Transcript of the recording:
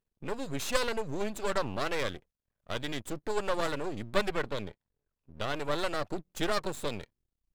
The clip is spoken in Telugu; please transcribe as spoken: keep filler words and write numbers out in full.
నువ్వు విషయాలను ఊహించుకోవడం మానేయాలి. అది నీ చుట్టూ ఉన్న వాళ్లను ఇబ్బంది పెడుతోంది. దానివల్ల నాకు చిరాకొస్తోంది.